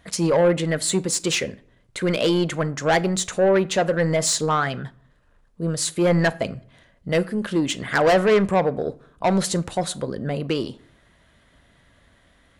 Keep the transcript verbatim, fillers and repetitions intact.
It's the origin of superstition, to an age when dragons tore each other in their slime. We must fear nothing, no conclusion, however improbable, almost impossible it may be.